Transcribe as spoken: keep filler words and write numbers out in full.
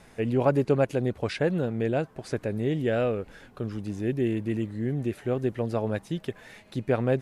Il y aura des tomates l'année prochaine, mais là, pour cette année, il y a, comme je vous disais, des, des légumes, des fleurs, des plantes aromatiques qui permettent